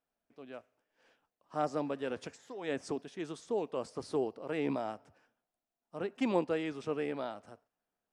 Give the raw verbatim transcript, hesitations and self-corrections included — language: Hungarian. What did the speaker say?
hogy a házamba gyere, csak szólj egy szót, és Jézus szólta azt a szót, a rémát. A ré... Ki mondta Jézus a rémát? Hát